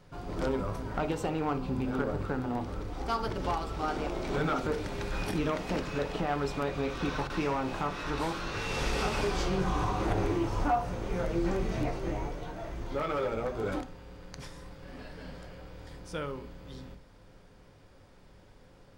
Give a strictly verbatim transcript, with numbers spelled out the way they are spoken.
You know. I guess anyone can be cr a criminal. Don't let the balls bother you. They're not. But you don't think that cameras might make people feel uncomfortable? No, no, no, don't do that. So,